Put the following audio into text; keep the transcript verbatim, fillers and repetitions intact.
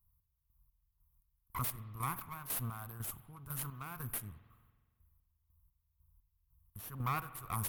Because if Black Lives Matter, who doesn't matter to? It should matter to us